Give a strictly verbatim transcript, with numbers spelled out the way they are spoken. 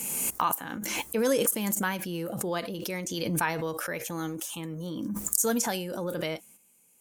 awesome. It really expands my view of what a guaranteed and viable curriculum can mean. So let me tell you a little bit